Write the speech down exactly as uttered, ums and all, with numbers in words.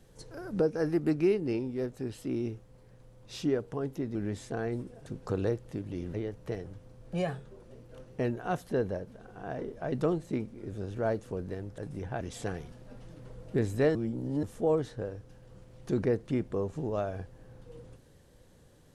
But at the beginning, you have to see, she appointed to resign to collectively attend. Yeah. And after that, I, I don't think it was right for them that they had resigned. Because then we force her to get people who are